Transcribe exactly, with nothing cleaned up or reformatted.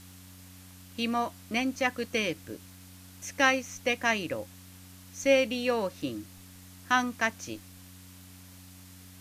紐粘着テープ、使い捨てカイロ、生理用品、ハンカチ。